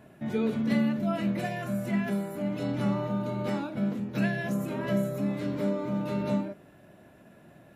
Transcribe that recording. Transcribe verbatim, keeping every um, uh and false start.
Yo te doy gracias, Señor.